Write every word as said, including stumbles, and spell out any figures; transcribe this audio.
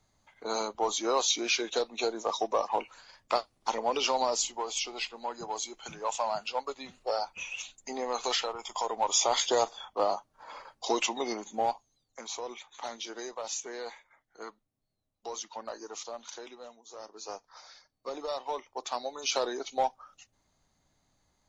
بازی‌های آسیایی شرکت می‌کردیم و خب به هر حال قهرمان جام حذفی باعث شدش که ما یه بازی پلی‌آف هم انجام بدیم و این یه مقدار شرایط کارو ما رو سخت کرد و خودتون می‌دونید ما امسال پنجره بسته بازیکن نگرفتن خیلی بهمون ضربه زد، ولی به هر حال با تمام این شرایط ما